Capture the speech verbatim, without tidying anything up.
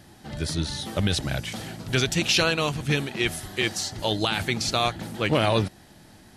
this is a mismatch. Does it take shine off of him if it's a laughing stock? Like, well,